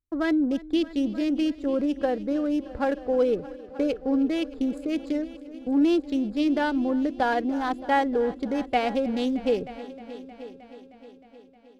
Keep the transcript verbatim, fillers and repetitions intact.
One निक्की चीजें दी चोरी करदे होई फड़कोए ते उंदे खीसे च उ'नें चीजें दा मुल्ल तारने आस्तै लोड़चदे पैहे नेईं हे।